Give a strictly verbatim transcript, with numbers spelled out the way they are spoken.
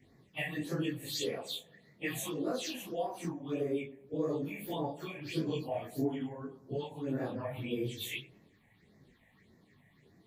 and then turn it into sales. And so let's just walk through what a, what a lead funnel could and should look like for your local internet marketing agency.